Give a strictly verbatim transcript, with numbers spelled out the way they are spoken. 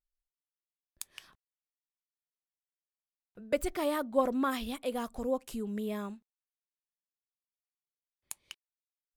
Mbĩtĩka ya Gor Mahia ĩgakorwo kiumia.